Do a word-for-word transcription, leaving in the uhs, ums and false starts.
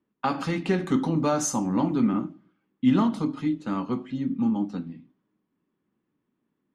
Après quelques combats sans lendemain, il entreprit un repli momentané.